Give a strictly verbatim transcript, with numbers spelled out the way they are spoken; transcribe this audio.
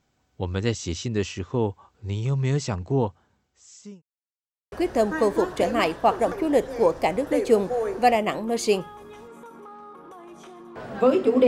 我们在写信的时候，你有没有想过 quyết tâm khôi phục trở lại hoạt động du lịch của cả nước nói chung và Đà Nẵng nói riêng. Với chủ đề